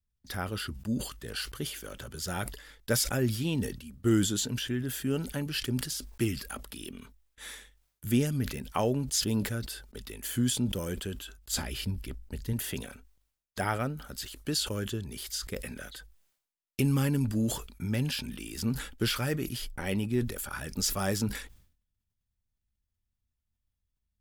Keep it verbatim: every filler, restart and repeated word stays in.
Tarische Buch der Sprichwörter besagt, dass all jene, die Böses im Schilde führen, ein bestimmtes Bild abgeben. Wer mit den Augen zwinkert, mit den Füßen deutet, Zeichen gibt mit den Fingern. Daran hat sich bis heute nichts geändert. In meinem Buch Menschenlesen beschreibe ich einige der Verhaltensweisen,